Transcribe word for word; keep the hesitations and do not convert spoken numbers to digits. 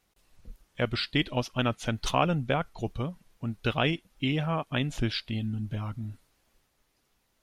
Er besteht aus einer zentralen Berggruppe und drei eher einzeln stehenden Bergen.